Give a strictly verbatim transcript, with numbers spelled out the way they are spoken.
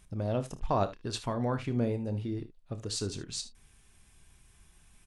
The man of the pot is far more humane than he of the scissors.